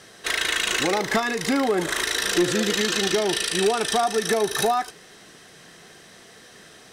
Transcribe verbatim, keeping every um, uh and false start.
What I'm kind of doing is you, you can go, you want to probably go clock